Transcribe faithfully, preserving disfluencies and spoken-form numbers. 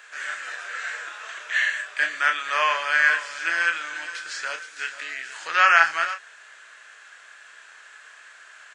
ان الله یجزی المتصدقین. خدا رحمت